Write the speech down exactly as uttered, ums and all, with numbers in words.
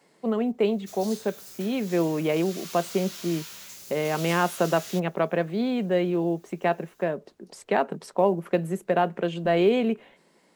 Não entende como isso é possível, e aí o o paciente, eh, ameaça dar fim à própria vida e o psiquiatra fica psiquiatra, psicólogo fica desesperado para ajudar ele.